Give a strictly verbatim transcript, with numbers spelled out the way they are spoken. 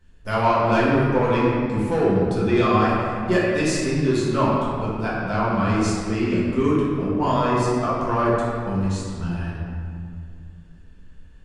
Thou art lame of body, deformed to the eye, yet this hinders not but that thou mayest be a good, a wise, upright, honest man.